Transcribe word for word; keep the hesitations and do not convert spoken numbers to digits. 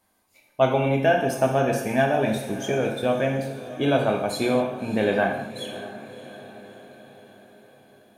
La comunitat estava destinada a la instrucció dels jóvens i la salvació de les ànimes.